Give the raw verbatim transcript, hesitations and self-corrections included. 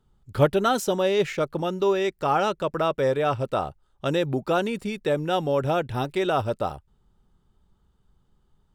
ઘટના સમયે શકમંદોએ કાળા કપડાં પહેર્યા હતા અને બુકાનીથી તેમના મોઢા ઢાંકેલા હતા.